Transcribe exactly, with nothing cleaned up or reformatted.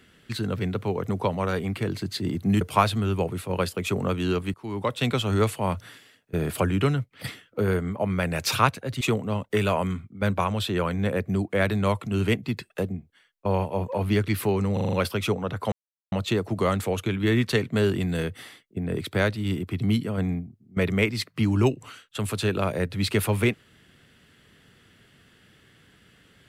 hele tiden og venter på, at nu kommer der indkaldelse til et nyt pressemøde, hvor vi får restriktioner at vide. Og vi kunne jo godt tænke os at høre fra, øh, fra lytterne, øh, om man er træt af diktioner, eller om man bare må se i øjnene, at nu er det nok nødvendigt at, at, at, at virkelig få nogle restriktioner, der kommer til at kunne gøre en forskel. Vi har lige talt med en, en ekspert i epidemi og en matematisk biolog, som fortæller, at vi skal forvente